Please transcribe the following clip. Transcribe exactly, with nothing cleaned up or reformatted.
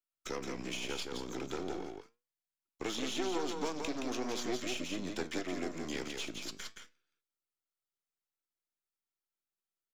камнем несчастного городового. Разъезжала с Банкиным уже на следующий день этапировали в Нерчинск.